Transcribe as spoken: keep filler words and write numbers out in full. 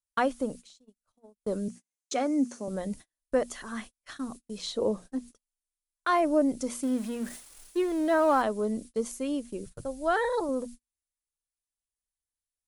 I think she called them gentlemen, but I can't be sure. And I wouldn't deceive you. You know I wouldn't deceive you for the world.